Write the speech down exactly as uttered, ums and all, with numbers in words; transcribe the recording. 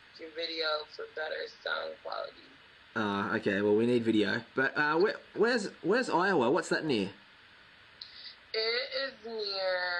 video for better sound quality. Uh, okay, well we need video. But uh, where, where's where's Iowa? What's that near? It is near